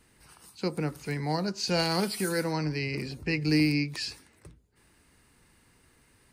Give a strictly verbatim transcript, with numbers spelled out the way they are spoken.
Let's open up three more. Let's uh, let's get rid of one of these big leagues.